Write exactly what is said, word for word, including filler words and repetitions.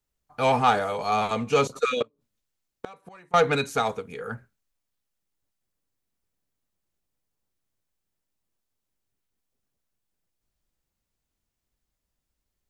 Ohio. Um, just uh, about forty-five minutes south of here.